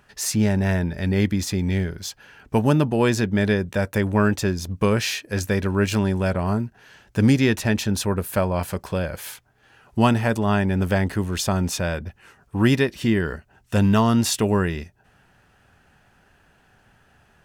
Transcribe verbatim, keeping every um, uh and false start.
C N N and A B C News. But when the boys admitted that they weren't as Bush as they'd originally let on, the media attention sort of fell off a cliff. One headline in the Vancouver Sun said, "Read it here, the non-story."